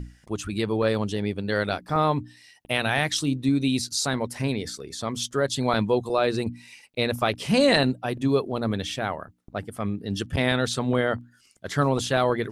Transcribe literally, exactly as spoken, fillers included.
which we give away on jamie vandera dot com. And I actually do these simultaneously. So I'm stretching while I'm vocalizing. And if I can, I do it when I'm in a shower. Like if I'm in Japan or somewhere, I turn on the shower, get